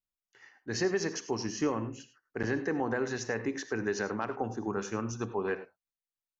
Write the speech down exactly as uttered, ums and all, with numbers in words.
Les seves exposicions presenten models estètics per desarmar configuracions de poder.